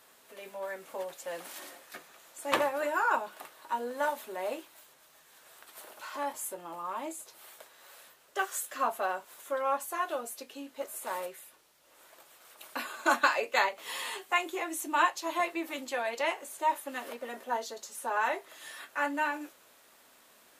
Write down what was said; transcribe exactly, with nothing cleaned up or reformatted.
more important. So there we are, a lovely personalised dust cover for our saddles to keep it safe. Okay, thank you ever so much. I hope you've enjoyed it. It's definitely been a pleasure to sew, and um,